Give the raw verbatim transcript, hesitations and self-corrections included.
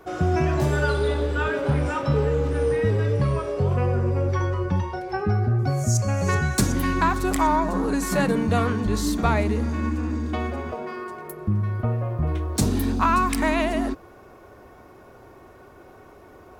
After all is said and done, despite it, I had